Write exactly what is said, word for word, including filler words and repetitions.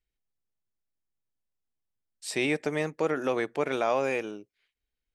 Sí, yo también por, lo veo por el lado del,